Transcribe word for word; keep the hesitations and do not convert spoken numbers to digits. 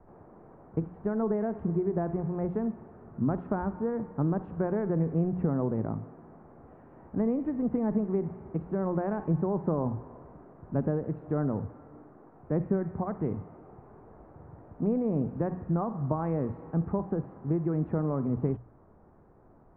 External data can give you that information much faster and much better than your internal data. And an interesting thing I think with external data is also that they're external. They're third party. Meaning that's not biased and processed with your internal organization.